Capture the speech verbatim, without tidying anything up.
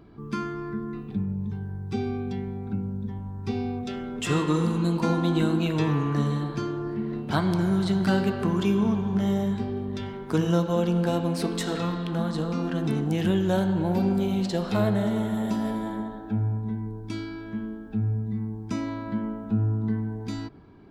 조금은 고민형이 웃네. 밤늦은 가게불이 웃네. 끌러버린 가방 속처럼 너저런 옛일을 난 못 잊어 하네.